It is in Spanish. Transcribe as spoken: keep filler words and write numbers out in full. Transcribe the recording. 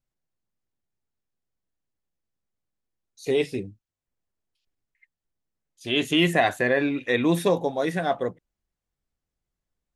Sí, sí. Sí, sí, o sea, hacer el, el uso, como dicen, apropiado